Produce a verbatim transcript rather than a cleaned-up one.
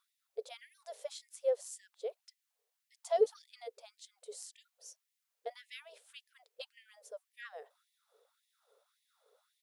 a general deficiency of subject, a total inattention to stops, and a very frequent ignorance of grammar.